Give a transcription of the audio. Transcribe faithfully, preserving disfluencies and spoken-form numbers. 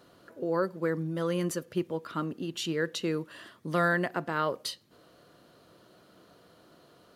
org, where millions of people come each year to learn about